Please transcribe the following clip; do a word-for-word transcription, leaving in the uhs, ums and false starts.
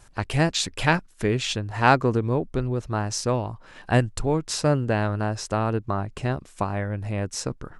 I catch the catfish and haggled him open with my saw, and toward sundown I started my campfire and had supper.